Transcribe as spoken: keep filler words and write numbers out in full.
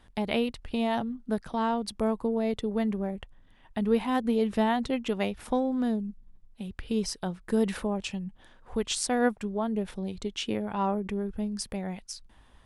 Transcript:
At eight p m the clouds broke away to windward, and we had the advantage of a full moon, a piece of good fortune which served wonderfully to cheer our drooping spirits.